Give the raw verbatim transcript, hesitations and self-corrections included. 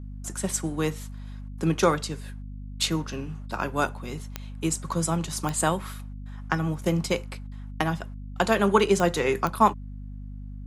successful with the majority of children that I work with is because I'm just myself and I'm authentic, and I I don't know what it is I do. I can't